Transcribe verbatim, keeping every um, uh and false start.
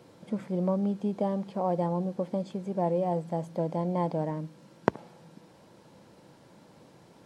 تو فیلم‌ها می‌دیدم که آدم‌ها می‌گفتن چیزی برای از دست دادن ندارم.